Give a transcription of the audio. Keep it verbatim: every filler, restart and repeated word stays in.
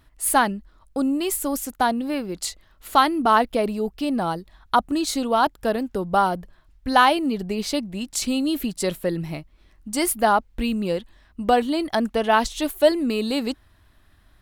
ਸੰਨ ਉੱਨੀ ਸੌ ਸਤੱਨਵੇਂ ਵਿੱਚ ਫਨ ਬਾਰ ਕੈਰੀਓਕੇ ਨਾਲ ਆਪਣੀ ਸ਼ੁਰੂਆਤ ਕਰਨ ਤੋਂ ਬਾਅਦ ਪਲਾਏ ਨਿਰਦੇਸ਼ਕ ਦੀ ਛੇਵੀਂ ਫੀਚਰ ਫ਼ਿਲਮ ਹੈ, ਜਿਸ ਦਾ ਪ੍ਰੀਮੀਅਰ ਬਰਲਿਨ ਅੰਤਰਰਾਸ਼ਟਰੀ ਫ਼ਿਲਮ ਮੇਲੇ ਵਿੱਚ